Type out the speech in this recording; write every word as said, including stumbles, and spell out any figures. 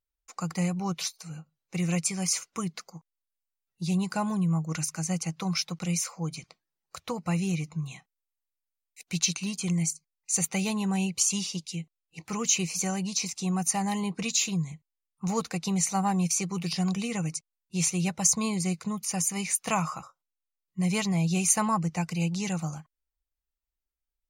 когда я бодрствую, превратилась в пытку. Я никому не могу рассказать о том, что происходит. Кто поверит мне? Впечатлительность, состояние моей психики и прочие физиологические и эмоциональные причины. Вот какими словами все будут жонглировать, если я посмею заикнуться о своих страхах. Наверное, я и сама бы так реагировала.